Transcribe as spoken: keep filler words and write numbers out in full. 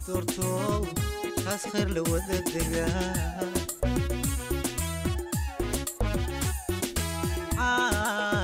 دورتو خاص خير لود الدقا